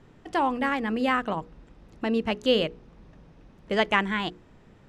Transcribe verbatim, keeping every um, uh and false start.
จองได้นะไม่ยากหรอกมันมีแพ็กเกจเดี๋ยวจัดการให้